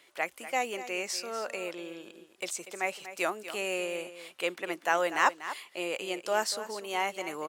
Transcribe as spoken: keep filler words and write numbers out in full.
práctica y entre eso el, el sistema de gestión que, que he implementado en App eh, y en todas sus unidades de negocio.